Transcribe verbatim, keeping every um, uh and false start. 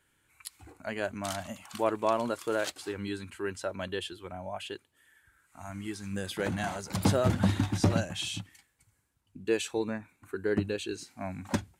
I got my water bottle. That's what actually I'm using to rinse out my dishes when I wash it. I'm using this right now as a tub slash dish holder for dirty dishes. Um,